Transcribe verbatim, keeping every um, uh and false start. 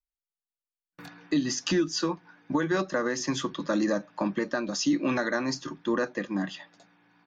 El scherzo vuelve otra vez en su totalidad, completando así una gran estructura ternaria.